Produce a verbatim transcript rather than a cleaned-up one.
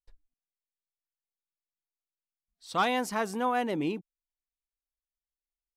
Science has no enemy